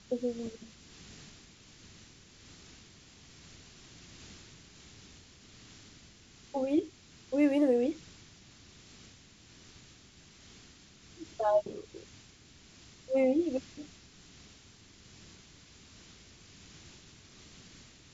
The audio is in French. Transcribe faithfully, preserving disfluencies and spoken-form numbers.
Oui, oui, oui, non, mais oui. Bah, oui, oui, oui.